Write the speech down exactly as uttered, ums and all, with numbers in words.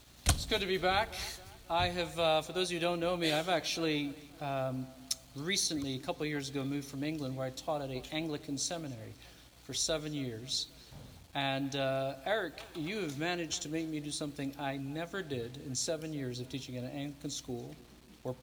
It's good to be back. I have, uh, for those of you who don't know me, I've actually um, recently, a couple of years ago, moved from England, where I taught at an Anglican seminary for seven years. And uh, Eric, you have managed to make me do something I never did in seven years of teaching at an Anglican school or